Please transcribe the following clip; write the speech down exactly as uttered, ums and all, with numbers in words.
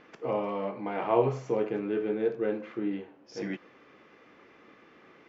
uh my house so I can live in it rent free. And